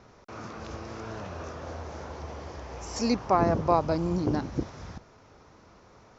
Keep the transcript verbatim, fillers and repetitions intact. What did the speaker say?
слепая баба нина